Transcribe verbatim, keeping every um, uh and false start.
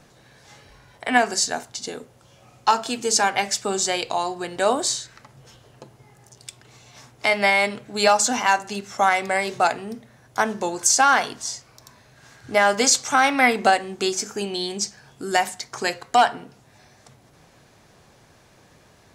and other stuff to do. I'll keep this on expose all windows. And then we also have the primary button on both sides. Now this primary button basically means left click button.